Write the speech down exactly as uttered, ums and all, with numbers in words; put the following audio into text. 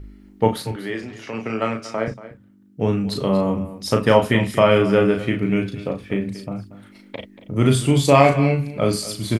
Boxen gewesen, schon für 'ne lange Zeit. Und, ähm, es hat ja auf jeden Fall sehr, sehr viel benötigt, auf jeden Fall. Würdest du sagen also, es ist 'n bisschen